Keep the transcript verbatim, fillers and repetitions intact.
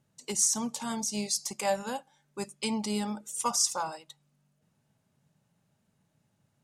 is sometimes used together with indium phosphide.